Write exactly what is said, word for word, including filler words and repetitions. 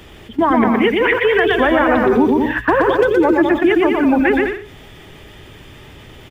اسمعوا المريض حكينا شويه على الظروف، هاو باش نسمعوا كشفياتهم في المستشفى.